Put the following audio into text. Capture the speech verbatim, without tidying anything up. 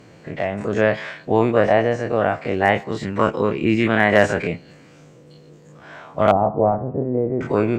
Time को जो है वो भी बचाया जा सके और आपके लाइफ को सिंपल और ईजी बनाया जा सके। और आप वाटर से रिलेटेड कोई भी